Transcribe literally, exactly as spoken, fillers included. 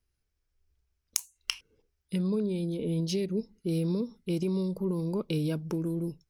Emmunyeenye enjeru emu eri mu nkulungo eya bbululu.